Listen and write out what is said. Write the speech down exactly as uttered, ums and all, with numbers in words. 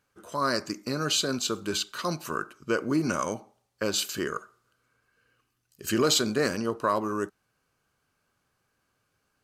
quiet the inner sense of discomfort that we know as fear. If you listened in, you'll probably recall